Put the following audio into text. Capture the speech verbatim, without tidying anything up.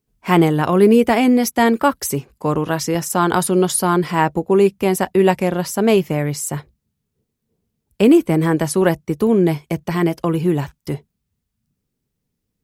Hänellä oli niitä ennestään kaksi korurasiassaan asunnossaan hääpukuliikkeensä yläkerrassa Mayfairissä. Eniten häntä suretti tunne, että hänet oli hylätty.